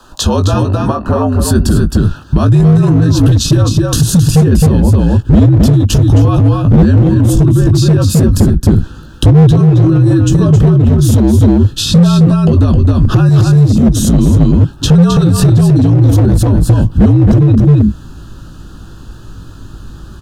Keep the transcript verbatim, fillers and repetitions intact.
저당 마카롱 세트, 맛있는 레시피 치약 투스티에서 민트 초코와 레몬 소르베 치약 세트, 동전 모양의 추가편 육수, 신한 어담 한신 육수, 천연 세정 연구소에서 명품